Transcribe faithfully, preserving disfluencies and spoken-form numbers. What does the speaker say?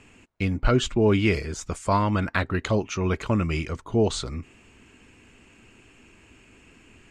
In post-war years, the farm and agricultural economy of Korsun